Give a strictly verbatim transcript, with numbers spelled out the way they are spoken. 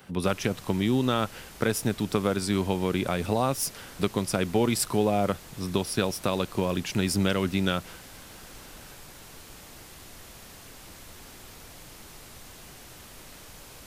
Bo začiatkom júna, presne túto verziu hovorí aj Hlas, dokonca aj Boris Kollár z dosiaľ stále koaličnej Sme-rodina.